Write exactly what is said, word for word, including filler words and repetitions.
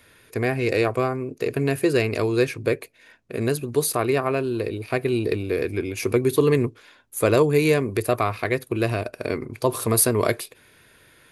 اجتماعي هي هي عبارة عن تقريبا نافذة يعني، أو زي شباك الناس بتبص عليه على ال- الحاجة اللي الشباك بيطل منه. فلو هي بتابعة حاجات كلها أم، طبخ مثلا وأكل،